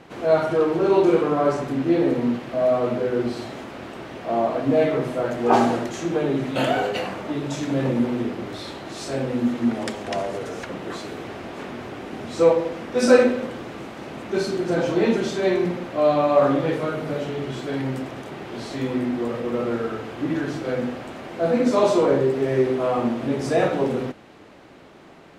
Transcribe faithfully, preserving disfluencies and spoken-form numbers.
After a little bit of a rise at the beginning, uh, there's uh, a negative effect where you have too many people in too many meetings sending emails while they're proceeding. So this, I, this is potentially interesting, uh, or you may find potentially interesting to see what, what other readers think. I think it's also a, a, um, an example of the